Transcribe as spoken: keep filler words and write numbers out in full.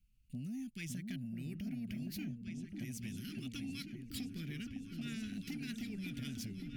नयाँ पैसाका नोटहरू उठाउँछु। त्यसबेला म त मक्ख परेर माथि माथि उड्न थाल्छु।